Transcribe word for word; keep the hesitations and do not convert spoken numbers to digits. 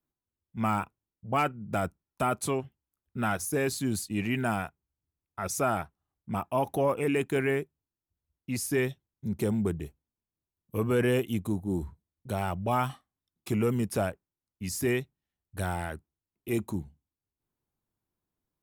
ma gbadatatụ na Celsius iri na asaa ma ọ kụọ elekere ise nke mgbede. Obere ikuku ga-agba kilomita ise ga-eku.